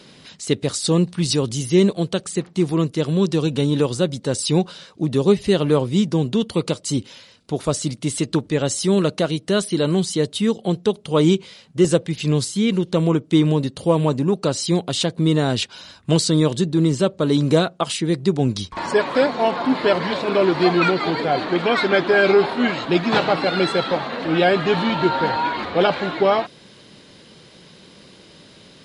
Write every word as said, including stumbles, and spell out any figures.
Ces personnes, plusieurs dizaines, ont accepté volontairement de regagner leurs habitations ou de refaire leur vie dans d'autres quartiers. Pour faciliter cette opération, la Caritas et l'Annonciature ont octroyé des appuis financiers, notamment le paiement de trois mois de location à chaque ménage. Monseigneur Dieudonné Zapalainga, archevêque de Bangui. Certains ont tout perdu, sont dans le dénuement total. Maintenant, ce n'était un refuge. L'Église n'a pas fermé ses portes. Il y a un début de paix. Voilà pourquoi